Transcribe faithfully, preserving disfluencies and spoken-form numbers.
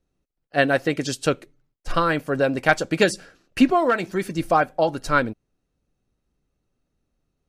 And I think it just took time for them to catch up because people are running three fifty-five all the time.